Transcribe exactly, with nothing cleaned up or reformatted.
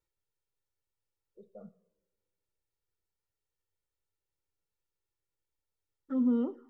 Justo. Ujú.